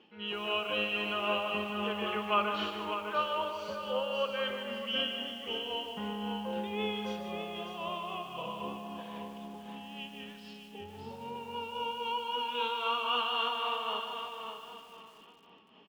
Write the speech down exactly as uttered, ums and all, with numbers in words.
Signorina, che veglio maresciuga sole mio, chi sta, chi sta.